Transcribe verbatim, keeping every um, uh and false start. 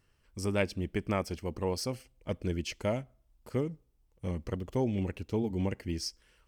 задать мне пятнадцать вопросов от новичка к продуктовому маркетологу Марквиз.